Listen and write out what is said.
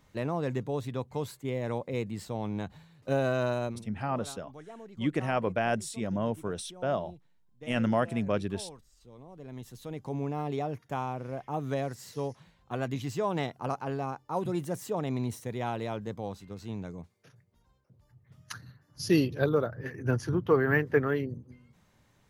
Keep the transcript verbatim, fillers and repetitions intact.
Le note del deposito costiero Edison. Uh, how to sell. You could have a bad C M O for a spell, and the marketing budget is... delle amministrazioni comunali al T A R avverso alla decisione, alla, alla autorizzazione ministeriale al deposito, Sindaco. Sì, allora, innanzitutto ovviamente noi